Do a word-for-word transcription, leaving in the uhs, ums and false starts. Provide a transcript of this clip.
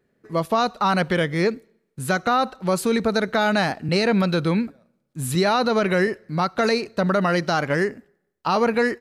வஃபாத் ஆன பிறகு ஜகாத் வசூலிப்பதற்கான நேரம் வந்ததும் ஜியாத் அவர்கள் மக்களை தம்மிடம் அழைத்தார்கள். அவர்கள்